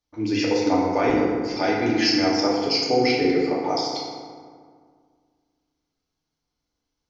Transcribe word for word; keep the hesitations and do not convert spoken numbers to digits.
haben sich aus Langeweile freiwillig schmerzhafte Stromschläge verpasst.